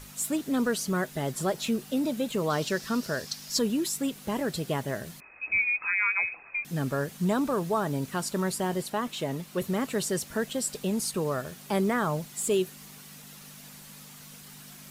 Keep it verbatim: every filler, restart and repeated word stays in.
Sleep Number smart beds let you individualize your comfort, so you sleep better together. Number, number one in customer satisfaction with mattresses purchased in-store. And now, save